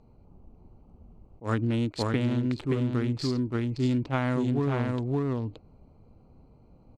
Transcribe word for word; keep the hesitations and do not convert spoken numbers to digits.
or it may expand, or it may expand to, embrace to embrace the entire, the entire world. world.